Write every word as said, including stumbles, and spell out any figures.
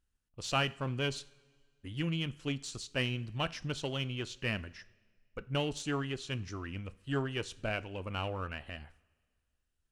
Aside from this, the Union fleet sustained much miscellaneous damage, but no serious injury in the furious battle of an hour and a half.